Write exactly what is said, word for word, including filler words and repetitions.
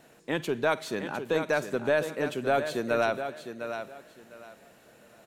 Introduction. I think that's the best introduction that I've